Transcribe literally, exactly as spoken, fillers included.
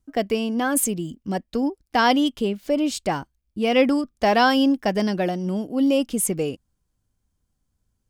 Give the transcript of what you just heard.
ತಾರಿಖ್-ಇ-ನಾಸಿರಿ ಮತ್ತು ತಾರೀಖ್-ಇ-ಫಿರಿಷ್ಟಾ ಎರಡೂ ತರಾಯಿನ್ ಕದನಗಳನ್ನು ಉಲ್ಲೇಖಿಸಿವೆ.